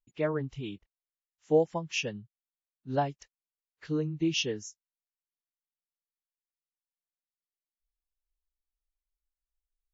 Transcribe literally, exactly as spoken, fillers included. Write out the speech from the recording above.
guaranteed. Full function. Light. Clean dishes.